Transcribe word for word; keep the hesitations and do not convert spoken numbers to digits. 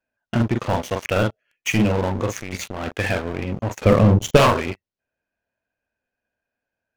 and because of that, she no longer feels like the heroine of her own story.